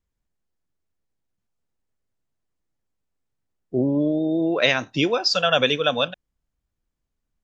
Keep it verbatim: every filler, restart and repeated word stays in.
Uh, ¿es antigua? ¿Suena a una película moderna?